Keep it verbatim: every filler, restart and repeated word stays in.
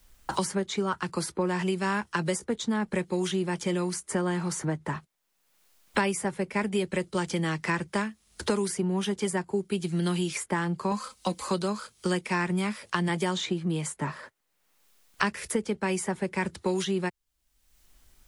osvedčila ako spoľahlivá a bezpečná pre používateľov z celého sveta. Paisafecard je predplatená karta, ktorú si môžete zakúpiť v mnohých stánkoch, obchodoch, lekárniach a na ďalších miestach. Ak chcete Paisafecard používať